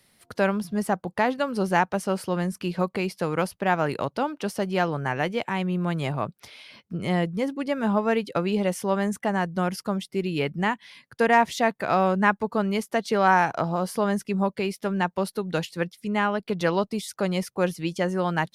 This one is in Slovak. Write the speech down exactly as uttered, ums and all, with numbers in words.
v ktorom sme sa po každom zo zápasov slovenských hokejistov rozprávali o tom, čo sa dialo na ľade aj mimo neho. Dnes budeme hovoriť o výhre Slovenska nad Nórskom štyri jedna, ktorá však o, napokon nestačila o, slovenským hokejistom na postup do štvrťfinále, keďže Lotyšsko neskôr zvíťazilo nad